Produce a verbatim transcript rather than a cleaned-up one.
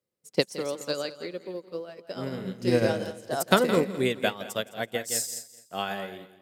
tips are also like readable or like um, mm, do yeah. other stuff. It's kind too. of a weird balance. Like I guess I